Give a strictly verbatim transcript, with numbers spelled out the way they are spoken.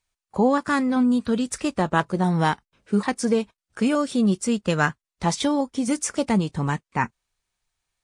講和観音に取り付けた爆弾は不発で、供養碑については多少傷つけたに止まった。